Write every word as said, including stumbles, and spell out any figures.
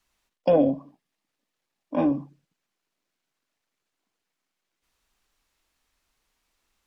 어, 어.